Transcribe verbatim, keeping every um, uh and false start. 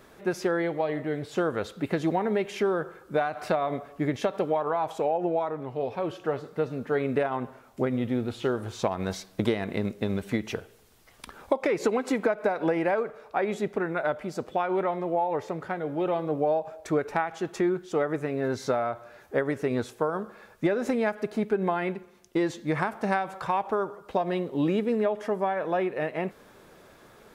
this area while you're doing service, because you want to make sure that um, you can shut the water off so all the water in the whole house doesn't drain down when you do the service on this again in, in the future. Okay, so once you've got that laid out, I usually put a piece of plywood on the wall or some kind of wood on the wall to attach it to, so everything is, uh, everything is firm. The other thing you have to keep in mind is you have to have copper plumbing leaving the ultraviolet light and, and